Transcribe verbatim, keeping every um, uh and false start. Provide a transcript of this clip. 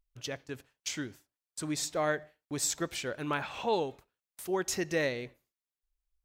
objective truth. So we start with Scripture. And my hope for today